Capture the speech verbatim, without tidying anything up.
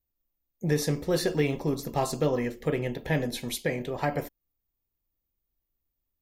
This implicitly includes the possibility of putting independence from Spain to a hypothetical